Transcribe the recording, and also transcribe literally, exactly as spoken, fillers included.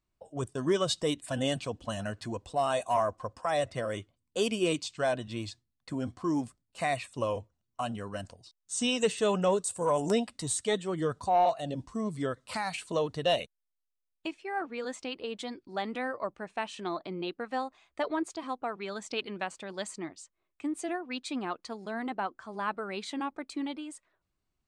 with the Real Estate Financial Planner to apply our proprietary eighty-eight strategies to improve cash flow on your rentals. See the show notes for a link to schedule your call and improve your cash flow today. If you're a real estate agent, lender, or professional in Naperville that wants to help our real estate investor listeners, consider reaching out to learn about collaboration opportunities